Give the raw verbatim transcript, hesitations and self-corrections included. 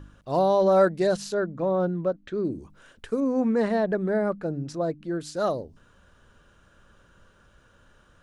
All our guests are gone but two, two mad Americans like yourself.